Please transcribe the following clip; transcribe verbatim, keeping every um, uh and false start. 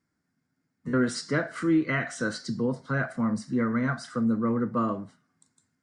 There is step-free access to both platforms via ramps from the road above.